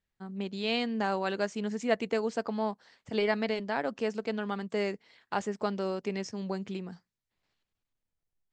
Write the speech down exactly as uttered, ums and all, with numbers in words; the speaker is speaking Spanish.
merienda o algo así. No sé si a ti te gusta como salir a merendar o qué es lo que normalmente haces cuando tienes un buen clima.